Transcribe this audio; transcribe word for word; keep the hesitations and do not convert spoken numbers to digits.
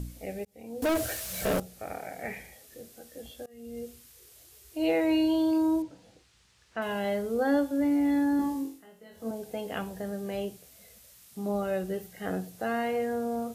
everything looks so far. See if I can show you earrings. I love them. I definitely think I'm gonna make more of this kind of style.